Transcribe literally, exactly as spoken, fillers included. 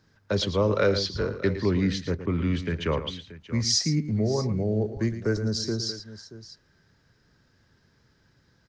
as well as uh, employees that will lose their jobs. We see more and more big businesses